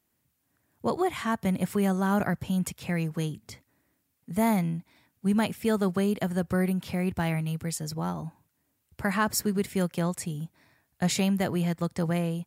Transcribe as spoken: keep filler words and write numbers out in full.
What would happen if we allowed our pain to carry weight? Then we might feel the weight of the burden carried by our neighbors as well. Perhaps we would feel guilty, ashamed that we had looked away,